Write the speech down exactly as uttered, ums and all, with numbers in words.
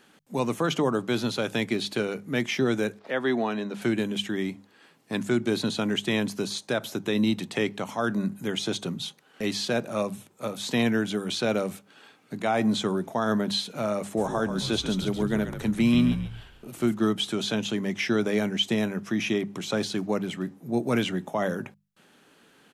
Well, the first order of business, I think, is to make sure that everyone in the food industry and food business understands the steps that they need to take to harden their systems. A set of, of standards or a set of guidance or requirements uh, for, for hardened systems, systems that we're going to convene food groups to essentially make sure they understand and appreciate precisely what is re- what is required.